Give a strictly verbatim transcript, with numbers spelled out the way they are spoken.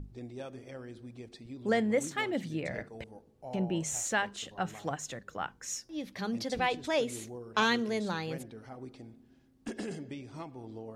than the other areas we give to you. Lynn, this time of year can be such a flusterclux. You've come to the right place. I'm Lynn Lyons. How we can be humble, Lord.